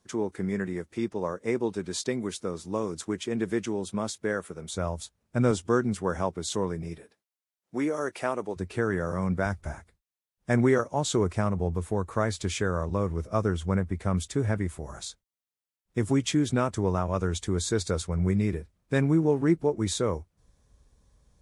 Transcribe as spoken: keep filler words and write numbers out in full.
virtual community of people are able to distinguish those loads which individuals must bear for themselves, and those burdens where help is sorely needed. We are accountable to carry our own backpack. And we are also accountable before Christ to share our load with others when it becomes too heavy for us. If we choose not to allow others to assist us when we need it, then we will reap what we sow.